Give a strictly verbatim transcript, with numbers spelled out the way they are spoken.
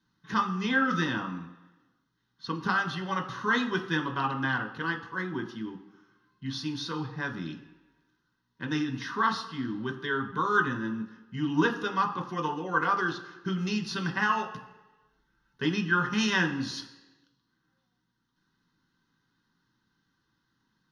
Come near them. Sometimes you want to pray with them about a matter. Can I pray with you? You seem so heavy. And they entrust you with their burden, and you lift them up before the Lord. Others who need some help. They need your hands.